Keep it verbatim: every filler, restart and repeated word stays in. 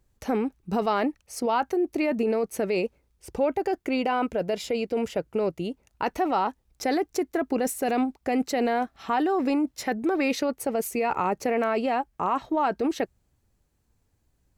थं भवान् स्वातन्त्र्यदिनोत्सवे स्फोटकक्रीडां प्रदर्शयितुं शक्नोति अथवा चलच्चित्रपुरस्सरं कञ्चन हालोवीन् छद्मवेषोत्सवस्य आचरणाय आह्वातुं शक्नोति।